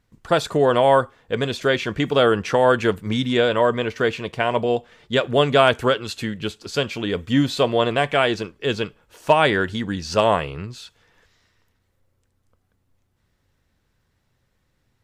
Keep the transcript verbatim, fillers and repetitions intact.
press corps and our administration, people that are in charge of media and our administration accountable, yet one guy threatens to just essentially abuse someone, and that guy isn't isn't fired, he resigns.